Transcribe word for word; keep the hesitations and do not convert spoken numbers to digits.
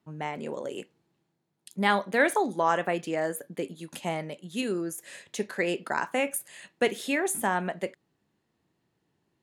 manually. Now, there's a lot of ideas that you can use to create graphics, but here's some that